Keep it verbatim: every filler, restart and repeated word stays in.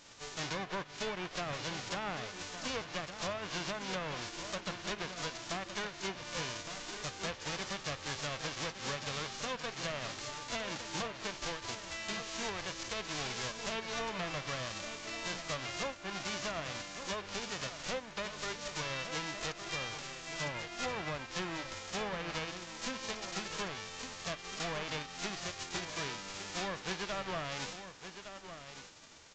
and over forty thousand die. The exact cause is unknown, but the biggest risk factor is age. The best way to protect yourself is with regular self-exams. And most important, be sure to schedule your annual mammogram. It's from Hilton Design, located at ten Bedford Square in Pittsburgh. Call four one two, four eight eight, two six two three. That's four eight eight, two six two three. Or visit online. Or visit online.